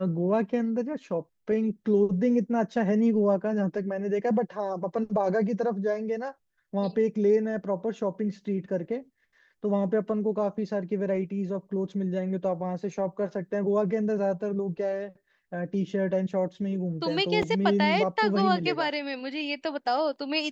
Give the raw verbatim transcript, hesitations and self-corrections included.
गोवा के अंदर या शॉपिंग क्लोथिंग इतना अच्छा है नहीं गोवा का, जहां तक मैंने देखा है। बट हाँ, अपन बागा की तरफ जाएंगे ना, वहां पे एक लेन है प्रॉपर शॉपिंग स्ट्रीट करके। तो वहां पे अपन को काफी सारी की वेराइटीज ऑफ क्लोथ्स मिल जाएंगे, तो आप वहां से शॉप कर सकते हैं। गोवा के अंदर ज्यादातर लोग क्या है, टी शर्ट एंड शॉर्ट्स में ही घूमते हैं, तुम्हें तो कैसे पता मेन है इतना आपको वही गोवा के मिलेगा। बारे में? मुझे ये तो बताओ, तुम्हें